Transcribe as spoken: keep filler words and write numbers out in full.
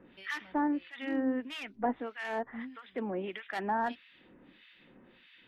発散するね、場所がどうしてもいるかな。